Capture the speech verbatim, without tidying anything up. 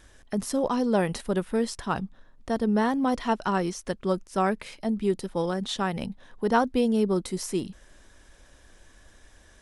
And so I learned for the first time that a man might have eyes that looked dark and beautiful and shining without being able to see.